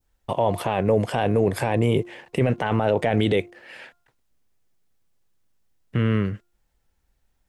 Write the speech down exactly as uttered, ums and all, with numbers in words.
อ้อมค่านมค่านู่นค่านี่ที่มันตามมากับการมีเด็กอืม